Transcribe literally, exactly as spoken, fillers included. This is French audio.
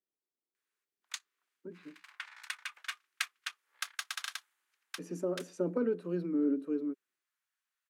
OK. Et c'est sy c'est sympa le tourisme, heu, le tourisme